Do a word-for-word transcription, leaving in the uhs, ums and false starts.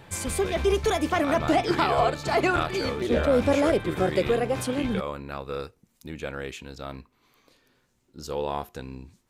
Sogno addirittura di fare una bella orgia, è orribile. Puoi parlare più forte, quel ragazzo lì. And now the new generation is on Zoloft and